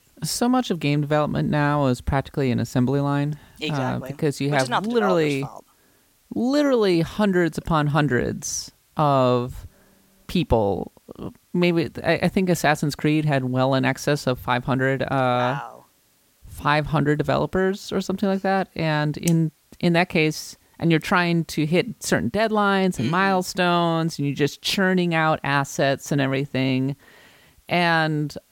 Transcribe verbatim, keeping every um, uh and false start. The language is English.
So much of game development now is practically an assembly line. Exactly. Uh, because you Which have literally, literally hundreds upon hundreds of people. Maybe I, I think Assassin's Creed had well in excess of five hundred. Uh, wow. five hundred developers or something like that, and in in that case, and you're trying to hit certain deadlines and mm-hmm. milestones, and you're just churning out assets and everything, and